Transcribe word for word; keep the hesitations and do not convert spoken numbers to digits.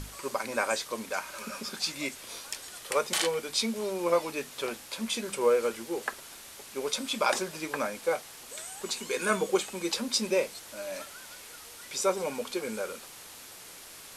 앞으로 많이 나가실 겁니다. 솔직히 저 같은 경우에도 친구하고 이제 저 참치를 좋아해가지고 요거 참치 맛을 드리고 나니까 솔직히 맨날 먹고 싶은 게 참치인데 에, 비싸서 못 먹죠 맨날은.